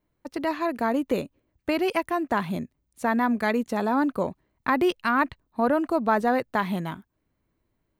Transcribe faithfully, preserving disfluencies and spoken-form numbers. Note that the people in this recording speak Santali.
ᱨᱟᱡᱽᱰᱟᱦᱟᱨ ᱜᱟᱹᱰᱤᱛᱮ ᱯᱮᱨᱮᱡ ᱟᱠᱟᱱ ᱛᱟᱦᱮᱸᱱ ᱾ ᱥᱟᱱᱟᱢ ᱜᱟᱹᱰᱤ ᱪᱟᱞᱟᱣᱟᱱ ᱠᱚ ᱟᱹᱰᱤ ᱟᱸᱴ ᱦᱚᱨᱚᱱ ᱠᱚ ᱵᱟᱡᱟᱣ ᱮᱫ ᱛᱟᱦᱮᱸᱱᱟ ᱾